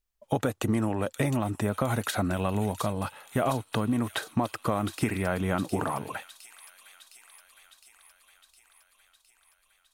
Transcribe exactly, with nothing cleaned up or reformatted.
opetti minulle englantia kahdeksannella luokalla ja auttoi minut matkaan kirjailijan uralle.